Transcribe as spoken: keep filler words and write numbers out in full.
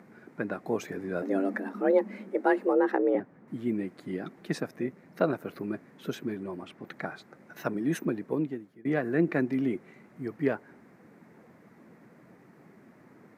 πεντακόσια δηλαδή. Δύο ολόκληρα χρόνια υπάρχει μονάχα μία γυναικεία και σε αυτή θα αναφερθούμε στο σημερινό μας podcast. Θα μιλήσουμε λοιπόν για την κυρία Ελένη Καντιλή, η οποία